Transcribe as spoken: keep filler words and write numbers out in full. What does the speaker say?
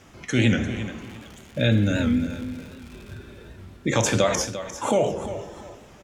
Corine. En um, ik had gedacht, goh,